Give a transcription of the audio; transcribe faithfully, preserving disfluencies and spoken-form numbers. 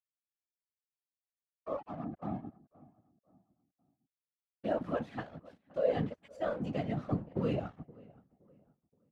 要破产了吗？对呀，这个相机感觉很贵啊。